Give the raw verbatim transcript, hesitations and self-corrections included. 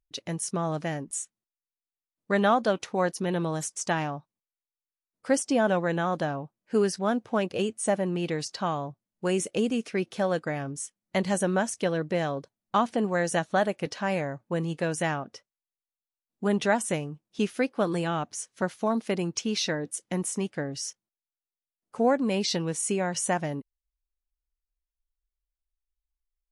and small events. Ronaldo towards minimalist style. Cristiano Ronaldo, who is one point eight seven meters tall, weighs eighty-three kilograms, and has a muscular build, often wears athletic attire when he goes out. When dressing, he frequently opts for form-fitting t-shirts and sneakers. Coordination with C R seven.